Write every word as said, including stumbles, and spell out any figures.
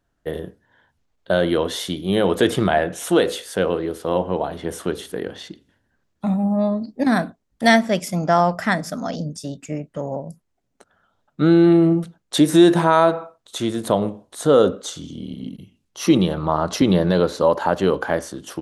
呃游戏，因为我最近买了 Switch，所以我有时候会玩一些 Switch 的游戏。哦，那 Netflix 你都看什么影集居多？嗯，其实它其实从这几去年嘛，去年那个时候它就有开始出